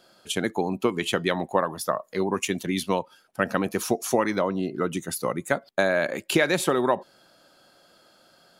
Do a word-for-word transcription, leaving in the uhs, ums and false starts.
ce ne conto, invece abbiamo ancora questo eurocentrismo francamente fu- fuori da ogni logica storica, eh, che adesso l'Europa